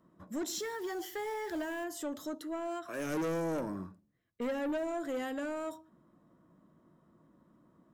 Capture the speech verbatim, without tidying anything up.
Votre chien vient de faire, là, sur le trottoir. Et alors ? Et alors, et alors ?